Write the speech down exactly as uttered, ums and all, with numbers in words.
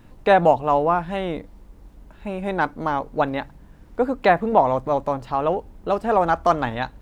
แกบอกเราว่าให้ให้ให้นัดมาวันเนี้ยก็คือแกเพิ่งบอกเราเราตอนเช้าแล้วแล้วให้เรานัดตอนไหนอะ